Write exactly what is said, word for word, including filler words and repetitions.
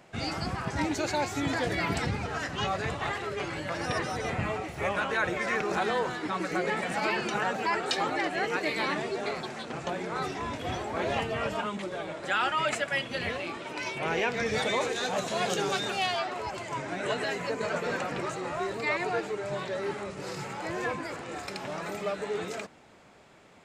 तीन सौ साठ सीट चढ़ेगा दिहाड़ी भी दे दो हेलो काम जाओ इससे पहन के लेटी हाँ यार चलो